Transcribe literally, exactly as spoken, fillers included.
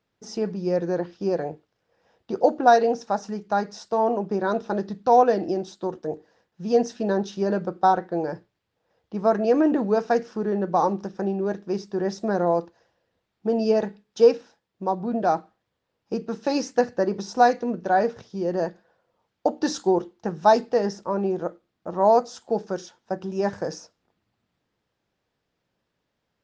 beheerde regering. Die opleidingsfasiliteit staan op die rand van 'n totale ineenstorting weens finansiële beperkings. Die waarnemende hoofuitvoerende beampte van die Noordwes Toerisme Raad, meneer Jeff Mabunda, het bevestig dat die besluit om bedrywighede op te skort te wyte is aan die raadskoffers wat leeg is.